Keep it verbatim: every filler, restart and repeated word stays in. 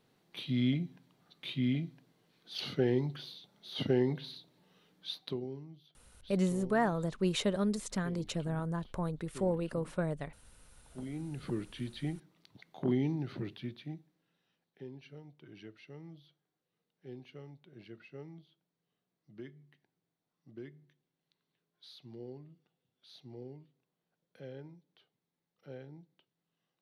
key, key, sphinx, sphinx, stones. It is as well that we should understand each other on that point before we go further. Queen Nefertiti, Queen Nefertiti, ancient Egyptians, ancient Egyptians, big, big, small, small, ant, ant,